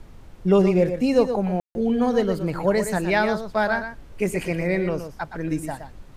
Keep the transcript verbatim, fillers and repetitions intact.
lo divertido como uno de los mejores aliados para que se generen los aprendizajes.